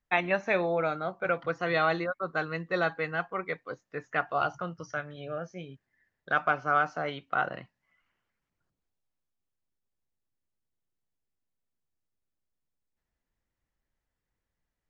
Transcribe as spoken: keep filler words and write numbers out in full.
Caño seguro, ¿no? Pero pues había valido totalmente la pena porque pues te escapabas con tus amigos y la pasabas ahí padre.